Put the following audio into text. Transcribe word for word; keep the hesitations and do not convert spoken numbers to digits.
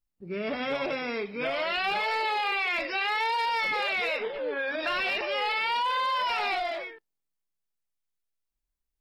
Gay, gay, gay, gay.